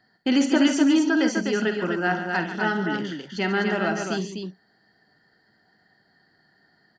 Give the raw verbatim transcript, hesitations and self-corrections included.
El establecimiento decidió recordar al Rambler, llamándolo así,